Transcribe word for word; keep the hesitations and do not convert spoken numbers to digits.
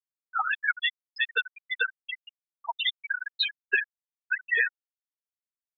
la République des États-Unis d'Amérique continue à insulter la guerre.